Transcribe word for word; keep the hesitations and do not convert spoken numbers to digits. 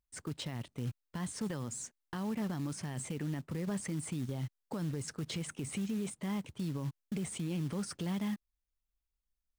Escucharte. Paso dos. Ahora vamos a hacer una prueba sencilla. Cuando escuches que Siri está activo, decí en voz clara: